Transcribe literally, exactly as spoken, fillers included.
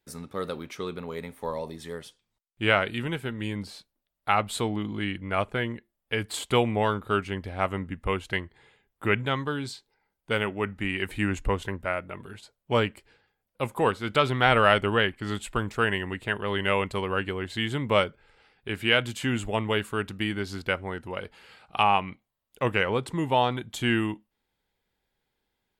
and the player that we've truly been waiting for all these years. Yeah, even if it means absolutely nothing, it's still more encouraging to have him be posting good numbers than it would be if he was posting bad numbers. Like, of course, it doesn't matter either way because it's spring training and we can't really know until the regular season, but if you had to choose one way for it to be, this is definitely the way. Um, okay, let's move on to